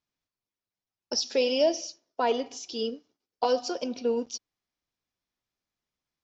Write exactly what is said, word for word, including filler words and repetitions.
Australia's pilot scheme also includes